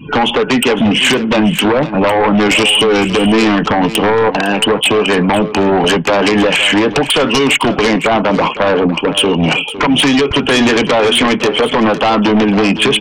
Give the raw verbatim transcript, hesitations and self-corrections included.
constaté qu'il y avait une fuite dans le toit. Alors, on a juste euh, donné un contrat à Toiture Raymond pour réparer la fuite, pour que ça dure jusqu'au printemps avant de refaire une toiture neuve. Comme c'est là, toutes les réparations étaient faites, on attend en deux mille vingt-six